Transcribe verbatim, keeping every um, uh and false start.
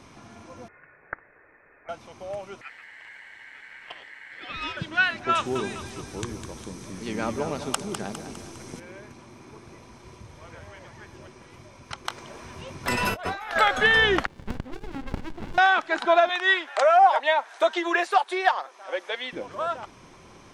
Il y a eu un blanc d'un seul coup, j'ai rien compris. Alors, qu'est-ce qu'on avait dit? Alors, Damien, toi qui voulais sortir avec David.